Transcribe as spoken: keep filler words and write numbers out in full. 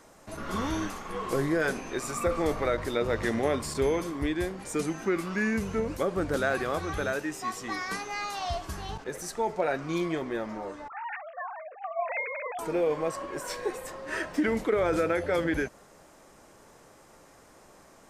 Oigan, este está como para que la saquemos al sol. Miren, está súper lindo. Vamos a preguntarle a Adri, vamos a preguntarle a Adri, sí, sí. Este es como para niño, mi amor. Esto lo veo más... Este, este, tiene un croissant acá, miren.